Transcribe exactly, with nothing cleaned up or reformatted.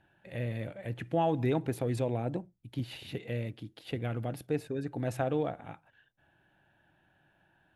É, é tipo uma aldeia, um pessoal isolado, e que, che- é, que, que chegaram várias pessoas e começaram a,